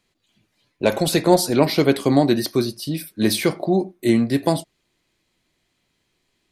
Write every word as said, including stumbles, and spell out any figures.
La conséquence est l'enchevêtrement des dispositifs, les surcoûts et une dépense